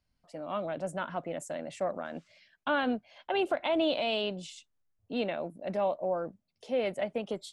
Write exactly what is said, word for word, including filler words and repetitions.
you in the long run. It does not help you necessarily in the short run. Um, I mean, for any age, you know, adult or kids, I think it's